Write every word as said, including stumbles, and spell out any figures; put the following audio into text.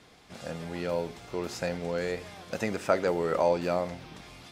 and we all go the same way. I think the fact that we're all young